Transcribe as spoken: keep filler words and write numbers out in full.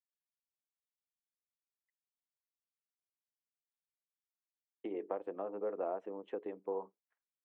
Sí, parce, no, es verdad, hace mucho tiempo.